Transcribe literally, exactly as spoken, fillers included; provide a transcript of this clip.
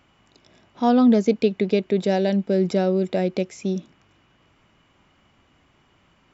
how long does it take to get to Jalan Pelajau by taxi